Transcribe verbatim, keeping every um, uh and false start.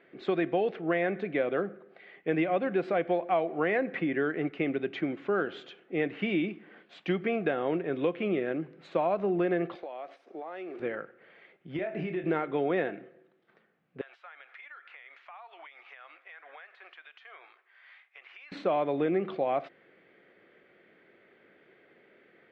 So they both ran together, and the other disciple outran Peter and came to the tomb first. And he, stooping down and looking in, saw the linen cloth lying there. Yet he did not go in. Then Simon Peter came, following him, and went into the tomb. And he saw the linen cloth